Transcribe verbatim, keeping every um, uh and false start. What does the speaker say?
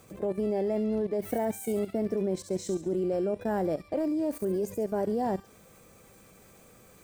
Provine lemnul de frasin pentru meșteșugurile locale. Relieful este variat.